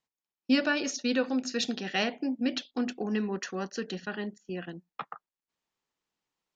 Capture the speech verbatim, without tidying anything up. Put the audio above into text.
Hierbei ist wiederum zwischen Geräten mit und ohne Motor zu differenzieren.